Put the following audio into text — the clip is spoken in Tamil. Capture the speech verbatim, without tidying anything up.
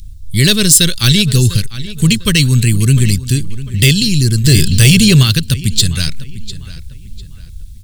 இளவரசர் அலி கௌஹர் குடிப்படை ஒன்றை ஒருங்கிணைத்து டெல்லியிலிருந்து தைரியமாக தப்பிச் சென்றார்.